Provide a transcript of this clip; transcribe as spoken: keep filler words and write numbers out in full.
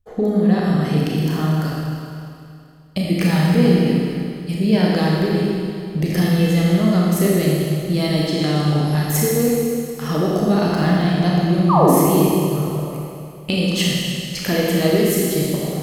kuhuumura amahe g'eihanga. Ebigambo ebyo ebi yagambire bikanyiiza munonga Museveni yaragira ngu atsibwe ahabw'okuba akaba nayenda kubi omu nsi ye. Ekyo kikareetera Besigye